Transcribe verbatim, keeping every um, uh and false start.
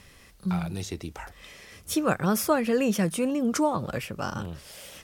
啊、呃、那些地盘，基本上算是立下军令状了，是吧？嗯。